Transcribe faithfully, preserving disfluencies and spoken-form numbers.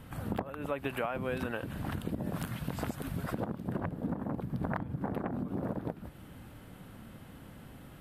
Oh, this is like the driveway, isn't it?